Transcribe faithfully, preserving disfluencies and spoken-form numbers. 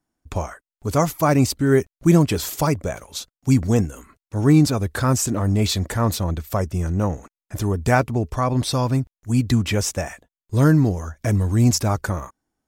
part. With our fighting spirit, we don't just fight battles, we win them. Marines are the constant our nation counts on to fight the unknown. And through adaptable problem solving, we do just that. Learn more at marines dot com.